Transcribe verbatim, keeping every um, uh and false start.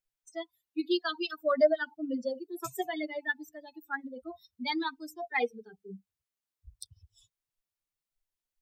क्योंकि काफी अफोर्डेबल आपको मिल जाएगी। तो सबसे पहले गाइस आप इसका जाके फ्रंट देखो, देन मैं आपको इसका प्राइस बताती हूँ।